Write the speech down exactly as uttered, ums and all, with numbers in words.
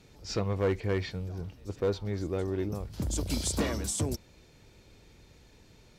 Summer Vacations, and the first music that I really liked. So keep staring soon.